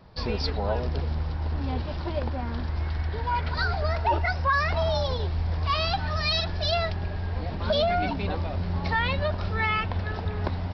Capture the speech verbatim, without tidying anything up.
See the squirrel over there? Yeah, just put it down. Oh, look, it's a bunny! Hey, can I see him? Here, kind of crack.